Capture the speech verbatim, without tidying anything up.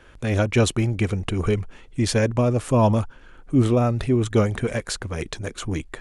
They had just been given to him, he said, by the farmer whose land he was going to excavate next week.